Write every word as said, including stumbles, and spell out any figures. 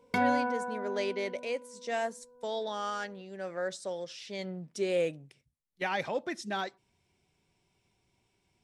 really Disney related. It's just full on Universal shindig. Yeah, I hope it's not